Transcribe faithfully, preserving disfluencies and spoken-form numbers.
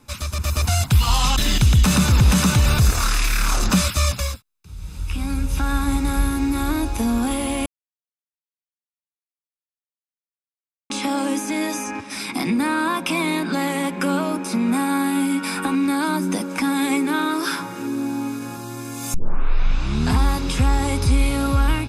And I can't let go tonight. I'm not that kind of. I tried to work